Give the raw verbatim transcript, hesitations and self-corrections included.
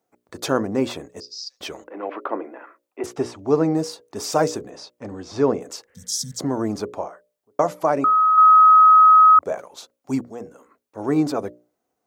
Determination is essential in overcoming them. It's this willingness, decisiveness, and resilience that sets Marines apart. Our fighting battles, we win them. Marines are the